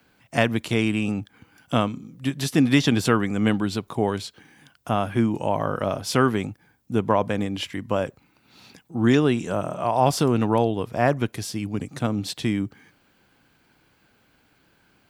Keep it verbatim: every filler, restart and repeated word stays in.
advocating, um, just in addition to serving the members, of course, uh, who are uh, serving the broadband industry, but really uh, also in a role of advocacy when it comes to